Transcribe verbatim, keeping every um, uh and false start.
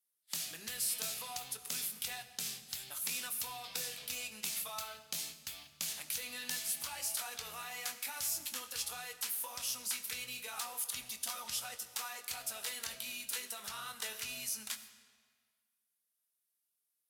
Ministerworte prüfen Ketten nach Wiener Vorbild gegen die Qual. Ein Klingeln ist Preistreiberei, ein Kassenknurrt der Streit. Die Forschung sieht weniger Auftrieb, die Teuerung schreitet breit. Katharina Gie dreht am Hahn der Riesen.